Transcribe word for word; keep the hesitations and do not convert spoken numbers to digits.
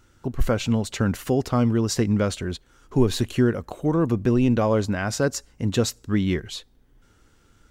professionals turned full-time real estate investors who have secured a quarter of a billion dollars in assets in just three years.